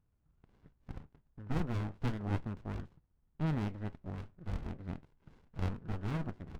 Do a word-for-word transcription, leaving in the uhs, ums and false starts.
Google started working for an exit for that exit. Um, now the other thing